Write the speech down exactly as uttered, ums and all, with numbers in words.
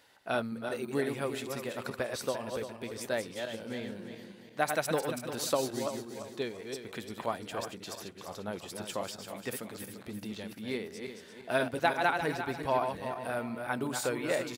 Um, it really helps you to get like a better slot on a bigger, bigger stage. You know what I mean? That's that's not the sole reason we do it. It's because we're quite interested, just to I don't know, just to try something different because we've been DJing for years. Um, but that that plays a big part in it. Um, and also, yeah, just